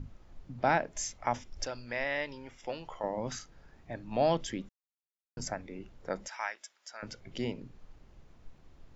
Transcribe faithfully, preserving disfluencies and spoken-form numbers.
But after many phone calls and more tweets on Sunday, the tide turned again.